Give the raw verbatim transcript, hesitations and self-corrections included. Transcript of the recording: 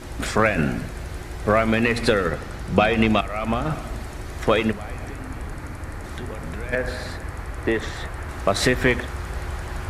friend, Prime Minister Bainimarama, for inviting me to address this Pacific